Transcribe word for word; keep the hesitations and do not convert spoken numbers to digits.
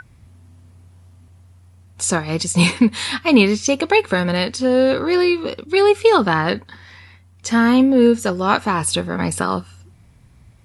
Sorry, I just need, I needed to take a break for a minute to really, really feel that. Time moves a lot faster for myself.